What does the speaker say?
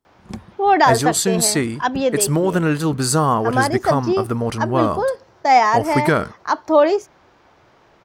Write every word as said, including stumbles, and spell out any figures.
वो डाल सकते हैं। अब ये देखिए, हमारी सब्जी अब बिल्कुल तैयार है। अब थोड़ी